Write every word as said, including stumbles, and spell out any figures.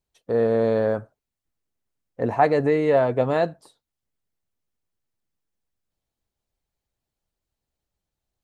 آه، الحاجة دي جماد؟